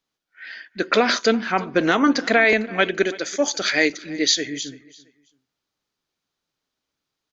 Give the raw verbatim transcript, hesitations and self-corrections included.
De klachten ha benammen te krijen mei de grutte fochtichheid yn dizze huzen.